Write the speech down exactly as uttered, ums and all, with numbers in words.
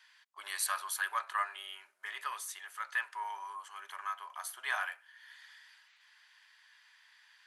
quindi sono stati quattro anni belli tosti. Nel frattempo sono ritornato a studiare